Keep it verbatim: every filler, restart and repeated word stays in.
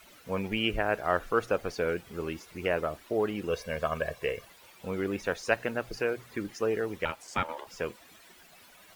when we had our first episode released, we had about forty listeners on that day. When we released our second episode two weeks later, we got seventy. So